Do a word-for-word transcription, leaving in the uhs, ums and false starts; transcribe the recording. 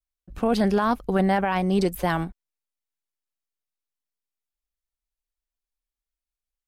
support and love whenever I needed them.